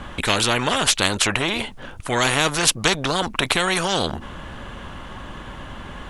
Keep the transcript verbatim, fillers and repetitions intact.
"Because I must," answered he, "for I have this big lump to carry home."